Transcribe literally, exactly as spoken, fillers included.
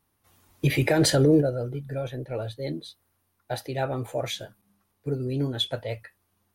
I ficant-se l'ungla del dit gros entre les dents, estirava amb força, produint un espetec.